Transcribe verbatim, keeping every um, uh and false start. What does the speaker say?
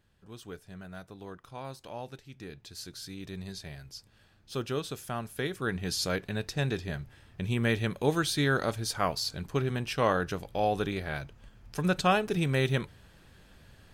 was with him, and that the Lord caused all that he did to succeed in his hands. So Joseph found favor in his sight and attended him, and he made him overseer of his house, and put him in charge of all that he had. From the time that he made him